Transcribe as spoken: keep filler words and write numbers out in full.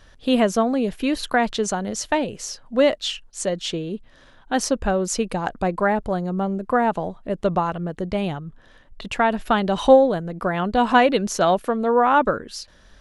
"He has only a few scratches on his face, which," said she, "I suppose he got by grappling among the gravel at the bottom of the dam, to try to find a hole in the ground to hide himself from the robbers."